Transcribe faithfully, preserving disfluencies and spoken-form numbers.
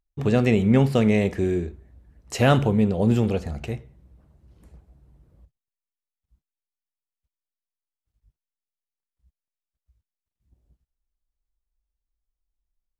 보장되는 익명성의 그 제한 범위는 어느 정도라 생각해?